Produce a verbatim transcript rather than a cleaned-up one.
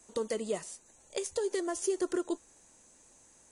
tonterías. Estoy demasiado preocupada.